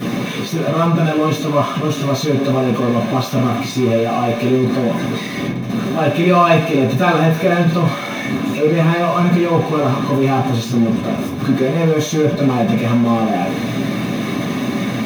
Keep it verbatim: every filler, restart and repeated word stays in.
Sitten Rantanen loistava, loistava syöttövalikoima, Pasternak siihen ja Aikkeli on Aikkeli on Aikkeli. Tällä hetkellä nyt on, ei ihan jo ainakin joukkueella kovin hääppäisessä, mutta kykenee myös syöttämään ja tekemään maaleja.